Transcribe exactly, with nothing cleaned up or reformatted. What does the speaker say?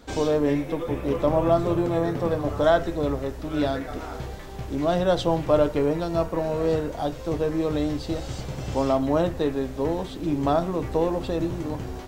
De evento, porque estamos hablando de un evento democrático de los estudiantes y no hay razón para que vengan a promover actos de violencia con la muerte de dos y más los, todos los heridos.